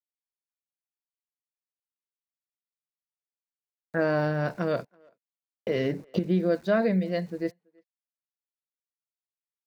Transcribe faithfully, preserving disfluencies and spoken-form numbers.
Ehm, allora, ehm, ti dico già che mi sento di es